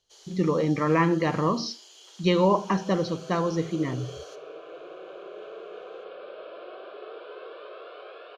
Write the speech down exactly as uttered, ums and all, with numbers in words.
título en Roland Garros, llegó hasta los octavos de final.